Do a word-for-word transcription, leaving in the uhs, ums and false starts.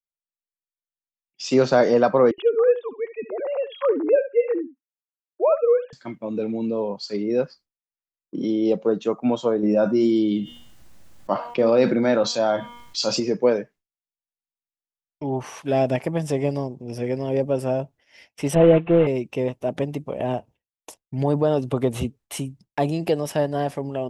Sí, o sea, él aprovechó eso, güey, que tiene eso, y ya tiene cuatro veces campeón del mundo seguidas. Y aprovechó como su habilidad y pa, quedó de primero, o sea, o sea, sí se puede. Uf, la verdad es que pensé que no, pensé que no había pasado. Sí sabía que, que Verstappen tipo, era muy bueno, porque si, si alguien que no sabe nada de Fórmula uno